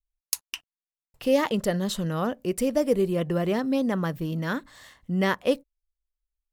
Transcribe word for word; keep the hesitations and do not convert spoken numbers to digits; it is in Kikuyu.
Care International ĩteithagĩrĩria andũ arĩa mena mathĩna na